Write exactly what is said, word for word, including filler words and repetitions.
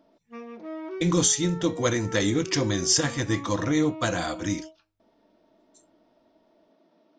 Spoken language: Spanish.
Tengo ciento cuarenta y ocho mensajes de correo para abrir.